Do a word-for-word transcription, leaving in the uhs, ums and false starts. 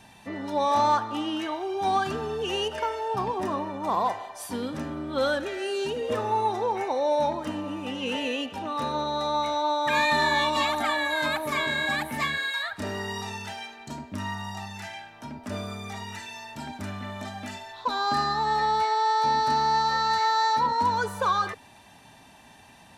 我有我一个思密有一个，好傻。